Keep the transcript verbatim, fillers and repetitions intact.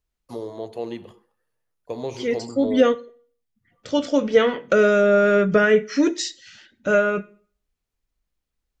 mon, mon temps libre? Comment je Ok, comble trop mon... bien. Trop trop bien. Euh, ben écoute, euh,